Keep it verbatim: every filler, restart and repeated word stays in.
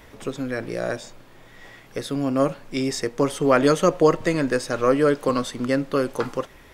Nosotros en realidad es, es un honor y dice, por su valioso aporte en el desarrollo del conocimiento del comportamiento.